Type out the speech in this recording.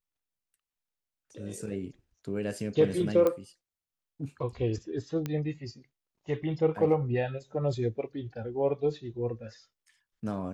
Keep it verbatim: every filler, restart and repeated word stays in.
Entonces Eh, ahí, tú verás si me ¿Qué pones una pintor? difícil. Ok, est- esto es bien difícil. ¿Qué pintor A ver, colombiano es conocido por pintar gordos y gordas? no,